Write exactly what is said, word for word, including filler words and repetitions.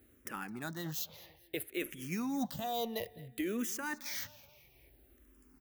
time. You know, there's if if you can do such,